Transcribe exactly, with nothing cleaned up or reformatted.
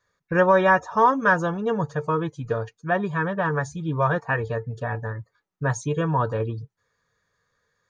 روایت‌ها مضامین متفاوتی داشت ولی همه در مسیری واحد حرکت می‌کردند، مسیر مادری.